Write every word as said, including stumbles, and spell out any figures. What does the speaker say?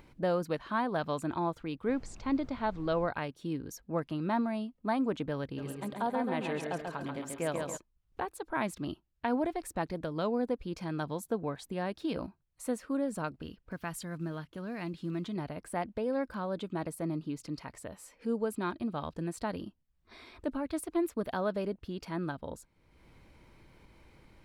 Those with high levels in all three groups tended to have lower I Qs, working memory, language abilities, and, and other, other measures, measures of cognitive, cognitive skills. skills. That surprised me. I would have expected the lower the P ten levels, the worse the I Q, says Huda Zogby, professor of molecular and human genetics at Baylor College of Medicine in Houston, Texas, who was not involved in the study. The participants with elevated P ten levels